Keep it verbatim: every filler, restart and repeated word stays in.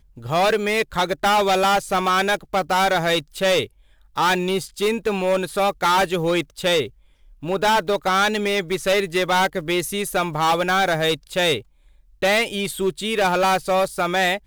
घरमे खगतावला समानक पता रहैत छै आ निश्चिन्त मोनसँ काज होइत छै, मुदा दोकानमे बिसरि जेबाक बेसी सम्भावना रहैत छै, तेँ ई सूची रहलासँ समय